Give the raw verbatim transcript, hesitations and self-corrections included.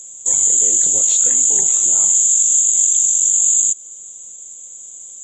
We're going to watch them both now.